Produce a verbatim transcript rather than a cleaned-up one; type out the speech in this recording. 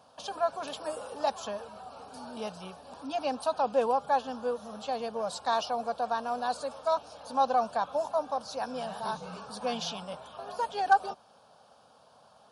W zeszłym roku żeśmy lepsze jedli. Nie wiem, co to było, w każdym razie było z kaszą gotowaną na sypko, z modrą kapuchą, porcja mięcha z gęsiny. Znaczy robię